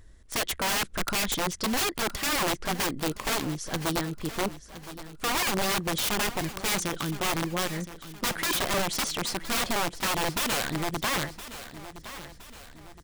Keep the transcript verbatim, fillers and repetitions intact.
Such grave precautions did not entirely prevent the acquaintance of the young people, for while Rod was shut up in a closet on bread and water, Lucretia and her sister supplied him with bread and butter under the door.